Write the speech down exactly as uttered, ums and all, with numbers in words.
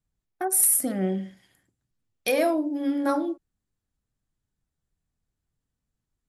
Assim, eu não